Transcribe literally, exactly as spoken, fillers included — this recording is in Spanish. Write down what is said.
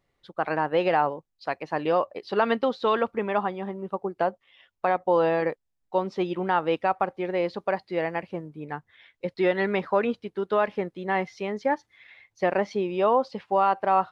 su carrera de grado, o sea, que salió, eh, solamente usó los primeros años en mi facultad para poder conseguir una beca a partir de eso para estudiar en Argentina. Estudió en el mejor instituto de Argentina de ciencias, se recibió, se fue a trabajar